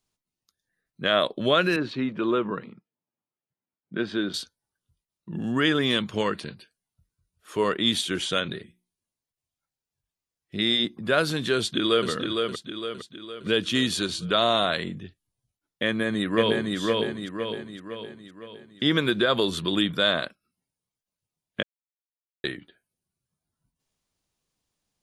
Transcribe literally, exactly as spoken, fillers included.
Now, what is he delivering? This is really important for Easter Sunday. He doesn't just deliver, deliver, deliver, deliver that Jesus died and then he rose. And then he rose. And then he rose. And then he rose. And then he rose. Even the devils believe that.